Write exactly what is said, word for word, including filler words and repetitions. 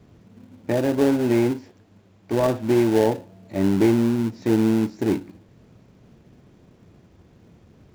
Parable Lanes, Tuas Bay Walk and Ban San Street.